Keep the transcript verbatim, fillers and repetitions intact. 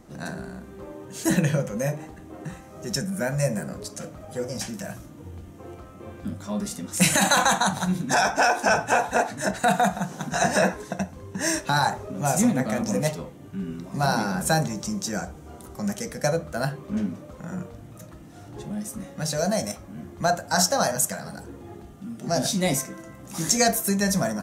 ああ、なるほどね。じゃあちょっと残念なのをちょっと表現してみたら。うん、顔でしてます。はい、まあそんな感じでね。うん、まあさんじゅういちにちはこんな結果かだったな。うん。うん。しょうがないですね。まあしょうがないね。また明日もありますからまだ。まだしないですけど。いちがつついたちもあります。